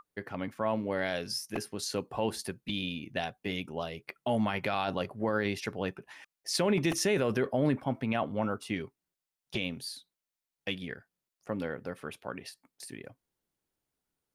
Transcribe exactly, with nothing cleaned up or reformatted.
you're coming from, whereas this was supposed to be that big, like, oh my god, like worries triple A. But Sony did say though they're only pumping out one or two games a year from their their first party studio.